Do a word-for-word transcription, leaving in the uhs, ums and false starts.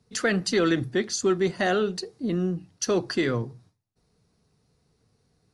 Twenty Olympics will be held in Tokyo.